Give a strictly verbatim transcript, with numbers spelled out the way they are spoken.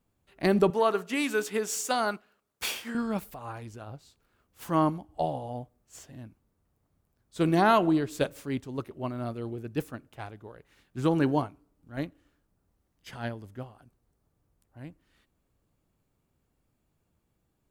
And the blood of Jesus, his Son, purifies us from all sin. So now we are set free to look at one another with a different category. There's only one, right? Child of God, right?